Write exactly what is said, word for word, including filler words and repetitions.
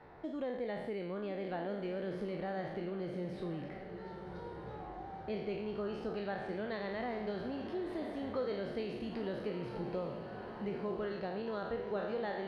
Durante la ceremonia del Balón de Oro celebrada este lunes en Zúrich, el técnico hizo que el Barcelona ganara en dos mil quince cinco de los seis títulos que disputó. Dejó por el camino a Pep Guardiola del